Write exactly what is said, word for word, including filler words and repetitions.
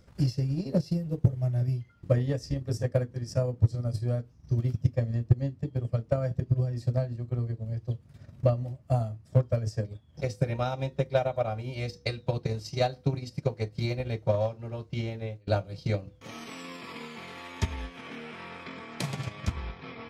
y seguir haciendo por Manabí. Bahía siempre se ha caracterizado por ser una ciudad turística evidentemente, pero faltaba este plus adicional y yo creo que con esto vamos a fortalecerla. Extremadamente clara para mí es el potencial turístico que tiene el Ecuador, no lo tiene la región.